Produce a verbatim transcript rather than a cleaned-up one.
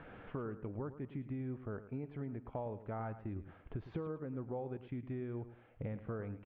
for the work that you do, for answering the call of God to, to serve in the role that you do, and for